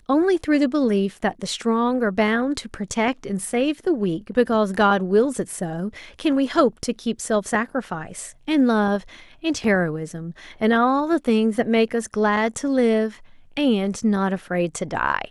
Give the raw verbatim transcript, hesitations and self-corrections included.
only through the belief that the strong are bound to protect and save the weak because God wills it so, can we hope to keep self-sacrifice and love and heroism and all the things that make us glad to live and not afraid to die.